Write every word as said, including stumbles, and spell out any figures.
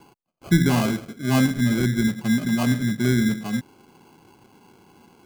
Two guys, one in a red uniform and one in a blue uniform,